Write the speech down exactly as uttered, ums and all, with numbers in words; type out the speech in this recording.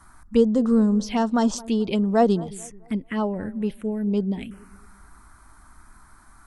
Bid the grooms have my steed in readiness an hour before midnight.